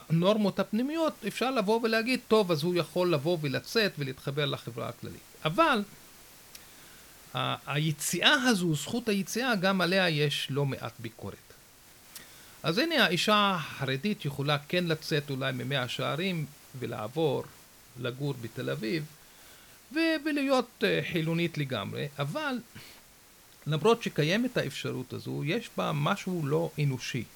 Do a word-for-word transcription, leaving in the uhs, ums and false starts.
הנורמות הפנימיות, אפשר לבוא ולהגיד, טוב, אז הוא יכול לבוא ולצאת ולהתחבר לחברה הכללית. אבל היציאה הזו, זכות היציאה, גם עליה יש לא מעט ביקורת. אז הנה האישה החרדית יכולה כן לצאת אולי ממאה שערים ולעבור לגור בתל אביב ו- ולהיות חילונית לגמרי, אבל למרות שקיימת האפשרות הזו, יש בה משהו לא אנושי.